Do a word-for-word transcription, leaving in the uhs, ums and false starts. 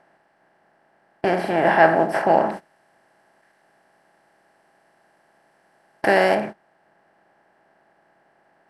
也许还不错。对。